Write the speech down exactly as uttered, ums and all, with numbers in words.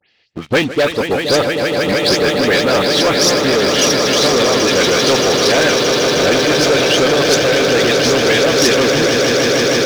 vingt-quatre pour cent, c'est maintenant soixante et onze de la gestion foncière, malgré des ajustements de la question, mais là, c'est